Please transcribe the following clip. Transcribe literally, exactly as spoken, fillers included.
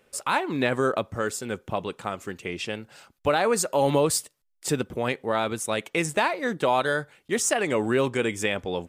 I'm never a person of public confrontation, but I was almost to the point where I was like, is that your daughter? You're setting a real good example of